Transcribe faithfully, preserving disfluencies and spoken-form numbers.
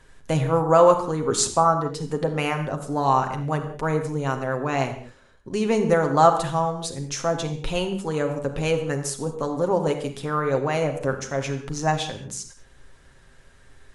They heroically responded to the demand of law and went bravely on their way, leaving their loved homes and trudging painfully over the pavements with the little they could carry away of their treasured possessions.